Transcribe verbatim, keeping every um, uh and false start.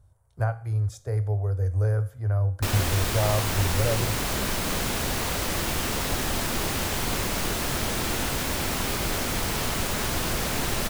not being stable where they live, you know, because of their jobs or whatever.